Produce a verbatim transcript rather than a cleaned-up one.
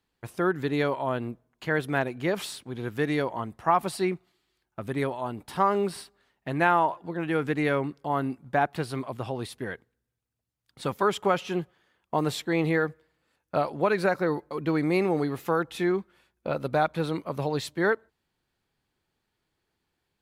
Our third video on charismatic gifts. We did a video on prophecy, a video on tongues, and now we're going to do a video on baptism of the Holy Spirit. So first question on the screen here, uh, what exactly do we mean when we refer to uh, the baptism of the Holy Spirit?